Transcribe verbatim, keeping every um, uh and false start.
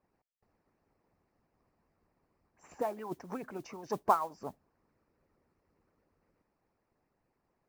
салют выключи уже паузу